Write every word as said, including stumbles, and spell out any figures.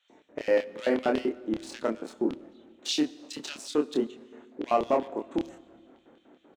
uh, primary if secondary school. Teachers shortage waa laba kutub